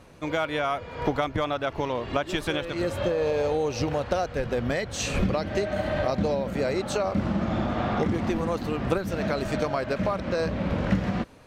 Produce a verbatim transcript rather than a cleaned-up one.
Ungaria cu campioana de acolo, la ce se ne așteptă? Este o jumătate de meci, practic, a doua va fi aici. Obiectivul nostru, vrem să ne calificăm mai departe.